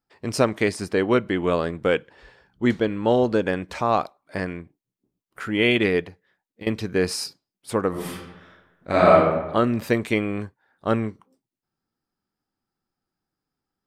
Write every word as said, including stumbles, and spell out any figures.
In some cases, they would be willing, but we've been molded and taught and created into this sort of uh, unthinking, un